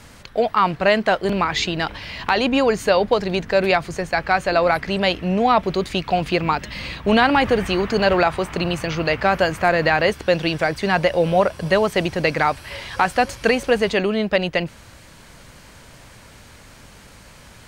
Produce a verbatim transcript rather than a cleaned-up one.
o amprentă în mașină. Alibiul său, potrivit căruia fusese acasă la ora crimei, nu a putut fi confirmat. Un an mai târziu, tânărul a fost trimis în judecată în stare de arest pentru infracțiunea de omor deosebit de grav. A stat treisprezece luni în penitenciar.